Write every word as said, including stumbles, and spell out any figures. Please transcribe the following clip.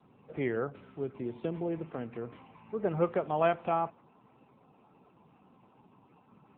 Here with the assembly of the printer. We're going to hook up my laptop.